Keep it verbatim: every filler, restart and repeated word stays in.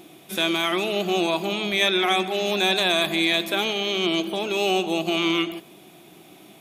سمعوه وهم يلعبون لاهية قلوبهم